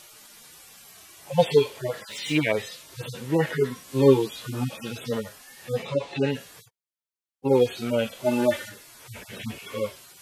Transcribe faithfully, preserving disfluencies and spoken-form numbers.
Also, for sea ice, there's record lows for much of the summer, and the top ten lowest amount on record for twenty twelve.